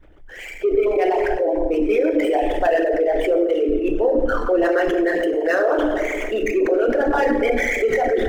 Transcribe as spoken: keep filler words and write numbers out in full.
que tenga las competencias para la operación del equipo o la máquina asignada, y que por otra parte esa persona